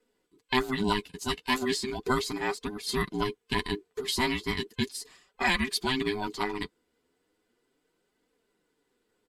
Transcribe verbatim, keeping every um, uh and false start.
every, like, it's like every single person has to, like, get a percentage. It, it's, I had it explained to me one time, and it